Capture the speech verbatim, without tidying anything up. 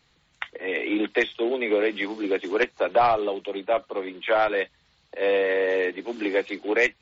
eh, il testo unico leggi pubblica sicurezza dà all'autorità provinciale eh, di pubblica sicurezza